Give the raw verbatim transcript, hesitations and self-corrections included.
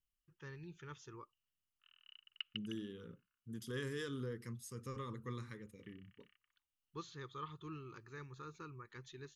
التنانين في نفس الوقت. دي دي تلاقيها هي اللي كانت مسيطرة على كل حاجة تقريبا. بص، هي بصراحة طول أجزاء المسلسل ما كانتش لسه